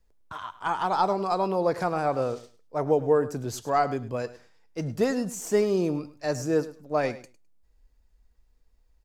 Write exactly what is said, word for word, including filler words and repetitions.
I, I, I don't know. I don't know like kind of how to like what word to describe it, but it didn't seem as if like